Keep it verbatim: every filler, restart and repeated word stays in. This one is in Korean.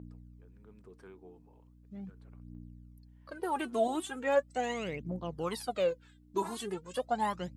보통 연금도 들고 뭐 네. 이런저런. 근데 우리 노후 준비할 때 뭔가 머릿속에 노후 준비 무조건 해야 돼.